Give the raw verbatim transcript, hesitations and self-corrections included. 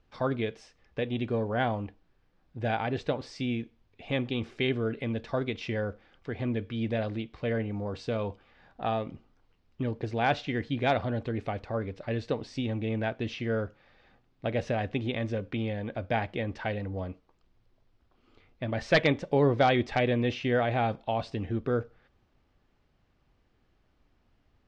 targets that need to go around that I just don't see him getting favored in the target share for him to be that elite player anymore. So, um, you know, because last year he got one hundred thirty-five targets. I just don't see him getting that this year. Like I said, I think he ends up being a back-end tight end one. And my second overvalued tight end this year, I have Austin Hooper.